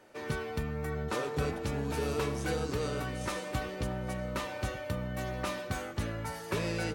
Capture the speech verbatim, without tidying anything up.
Так откуда взялась